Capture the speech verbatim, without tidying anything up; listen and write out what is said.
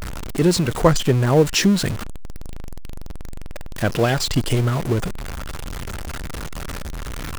It isn't a question now of choosing." At last he came out with it.